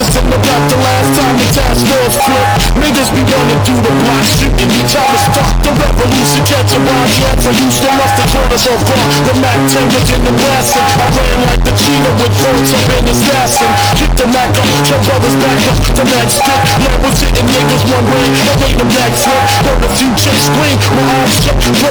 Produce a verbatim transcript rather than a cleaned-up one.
About the last time the task force flipped, niggas be running through the block, shooting each other's fuck. The revolution catch a wild chance, and Houston must have turned us off guard. The Mac ten was in the blasting, I ran like the cheetah with birds up in assassin. Kick the Mac up, your brothers back up, the next stick. Man was hitting niggas one way, and made them back slip. Heard a few chicks scream, my arms shook.